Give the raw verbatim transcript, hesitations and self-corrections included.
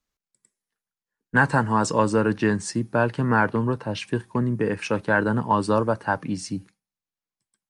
نه تنها از آزار جنسی بلکه مردم رو تشویق کنیم به افشا کردن آزار و تبعیضی.